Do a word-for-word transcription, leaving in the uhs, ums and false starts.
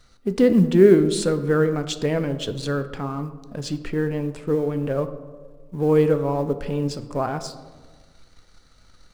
"It didn't do so very much damage," observed Tom, as he peered in through a window, void of all the panes of glass.